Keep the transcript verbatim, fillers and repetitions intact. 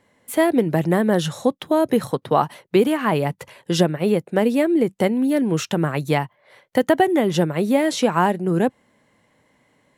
من برنامج خطوة بخطوة برعاية جمعية مريم للتنمية المجتمعية. تتبنى الجمعية شعار نربي